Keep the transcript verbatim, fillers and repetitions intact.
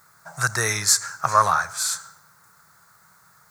the days of our lives.